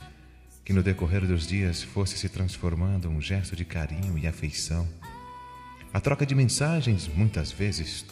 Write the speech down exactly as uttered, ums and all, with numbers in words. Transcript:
que no decorrer dos dias fosse se transformando um gesto de carinho e afeição, a troca de mensagens, muitas vezes